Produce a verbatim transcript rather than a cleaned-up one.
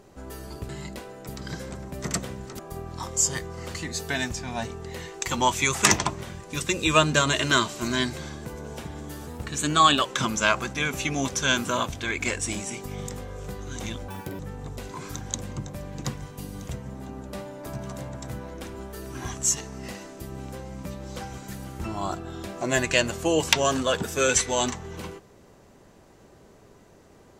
That's it. Keep spinning till they come off. You'll think you'll think you've undone it enough, and then because the nylock comes out, but do a few more turns after it gets easy. That's it. Right, and then again the fourth one, like the first one.